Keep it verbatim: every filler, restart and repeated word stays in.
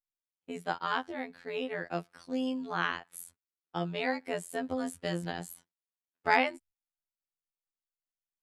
He's the author and creator of Clean Lots, America's Simplest Business. Brian's